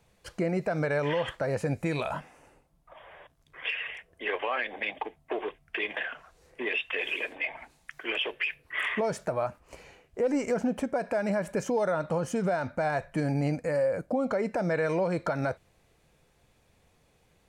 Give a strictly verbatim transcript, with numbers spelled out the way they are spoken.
Koskien Itämeren lohta ja sen tilaa. Jo vain, niin kuin puhuttiin viesteille, niin kyllä sopii. Loistavaa. Eli jos nyt hypätään ihan sitten suoraan tuohon syvään päätyyn, niin kuinka Itämeren lohikannat